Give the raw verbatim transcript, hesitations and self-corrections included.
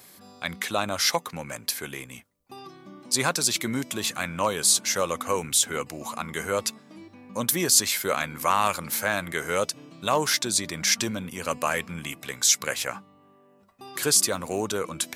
Ein kleiner Schockmoment für Leni. Sie hatte sich gemütlich ein neues Sherlock-Holmes-Hörbuch angehört und wie es sich für einen wahren Fan gehört, lauschte sie den Stimmen ihrer beiden Lieblingssprecher. Christian Rode und